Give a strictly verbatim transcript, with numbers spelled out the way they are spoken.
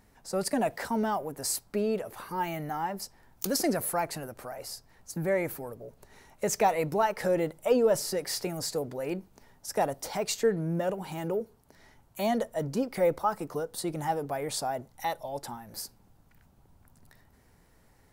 So it's going to come out with the speed of high-end knives, but this thing's a fraction of the price. It's very affordable. It's got a black-coated A U S six stainless steel blade. It's got a textured metal handle and a deep carry pocket clip so you can have it by your side at all times.